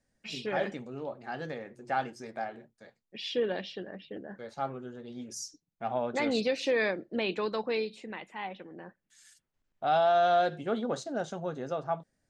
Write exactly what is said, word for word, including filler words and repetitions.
你还是顶不住，你还是得在家里自己待着。对，是的，是的，是的。对，差不多就这个意思。然后、就是、那你就是每周都会去买菜什么的？呃，比如以我现在生活节奏，差不多